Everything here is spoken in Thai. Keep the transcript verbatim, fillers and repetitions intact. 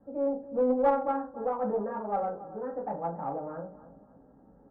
จริงมึงว่างปะมึงว่างมาเดือนหน้าประมาณน่าจะแต่งวันเสาร์ละมั้ง